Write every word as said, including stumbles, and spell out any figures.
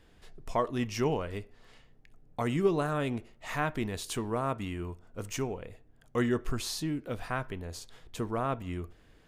partly joy, are you allowing happiness to rob you of joy, or your pursuit of happiness to rob you